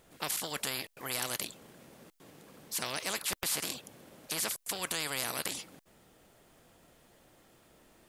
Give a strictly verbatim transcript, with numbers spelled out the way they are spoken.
of four D reality. So electricity is a four D reality.